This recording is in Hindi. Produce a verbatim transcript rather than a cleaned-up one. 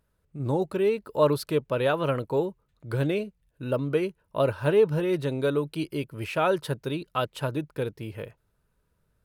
नोकरेक और उसके पर्यावरण को घने, लंबे और हरे भरे जंगलों की एक विशाल छतरी आच्छादित करती है।